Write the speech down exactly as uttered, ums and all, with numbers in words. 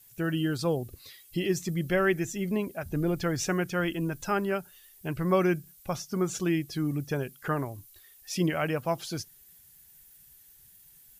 thirty years old. He is to be buried this evening at the military cemetery in Netanya and promoted posthumously to lieutenant colonel. Senior I D F officers